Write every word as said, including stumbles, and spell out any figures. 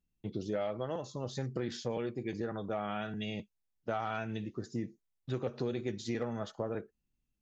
entusiasmo, no? Sono sempre i soliti che girano da anni, da anni, di questi giocatori che girano una squadra